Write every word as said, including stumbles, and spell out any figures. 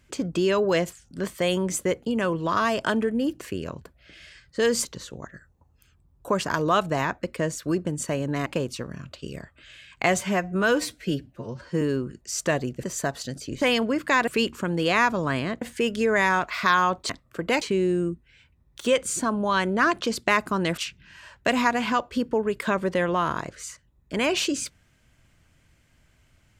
to deal with the things that, you know, lie underneath field. So it's disorder. Of course, I love that because we've been saying that decades around here, as have most people who study the substance use, saying we've got to feet from the avalanche to figure out how to, for to get someone not just back on their, but how to help people recover their lives. And as she's